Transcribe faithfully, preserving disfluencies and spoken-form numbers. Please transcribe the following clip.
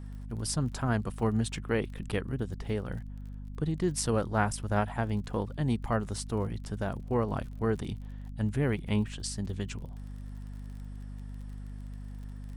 It was some time before Mister Grey could get rid of the tailor, but he did so at last without having told any part of the story to that warlike, worthy, and very anxious individual.